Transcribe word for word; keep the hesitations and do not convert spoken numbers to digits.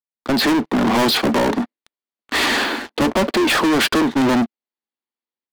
ganz hinten im Haus verborgen. Dort packte ich früher stundenlang